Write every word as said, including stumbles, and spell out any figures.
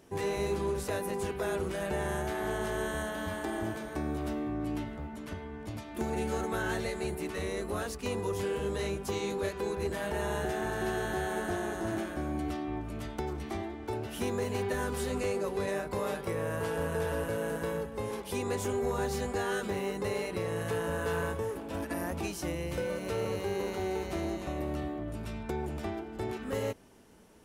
列如下载至巴鲁纳拉，tutti normale minti de guaskin bo shi mei chi we kudinara. Himeni tam shenga we akwaka, hime shungwa shenga meneria para kishe.